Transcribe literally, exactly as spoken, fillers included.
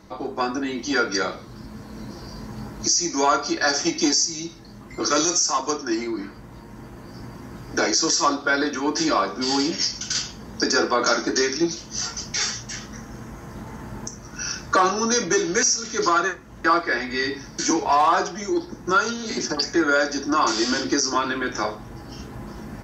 को बंद नहीं किया गया, किसी दुआ की एफिकेसी गलत साबित नहीं हुई। ढाई सौ साल पहले जो थी आज भी वही, तजर्बा करके देख ली। कानून बिलमिसल के बारे में क्या कहेंगे, जो आज भी उतना ही इफेक्टिव है जितना आने में इनके जमाने में था।